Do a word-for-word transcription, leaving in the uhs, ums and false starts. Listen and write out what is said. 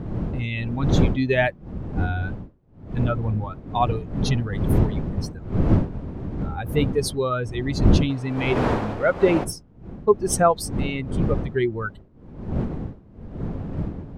And once you do that, uh, another one will auto-generate for you instantly. Uh, I think this was a recent change they made in the newer updates. Hope this helps, and keep up the great work.